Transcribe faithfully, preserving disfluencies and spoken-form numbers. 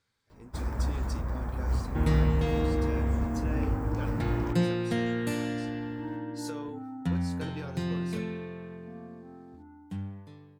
Into the T N T podcast. Today, we got another bonus episode. So, what's going to be on this bonus episode?